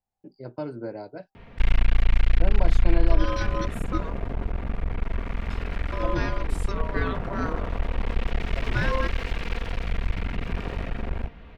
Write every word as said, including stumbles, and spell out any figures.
yaparız beraber. Ben başka neler yapayım?